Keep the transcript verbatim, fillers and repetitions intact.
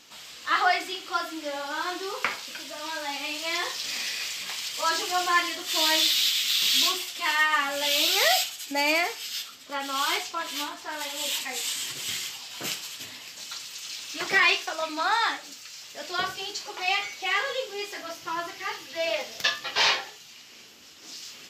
Arrozinho cozinhando. Deixa eu dar uma lenha. Hoje o meu marido foi buscar a lenha, né? Pra nós. Pode mostrar a lenha aí, Kaique. E o Kaique falou, mãe, eu tô afim de comer aquela linguiça gostosa caseira.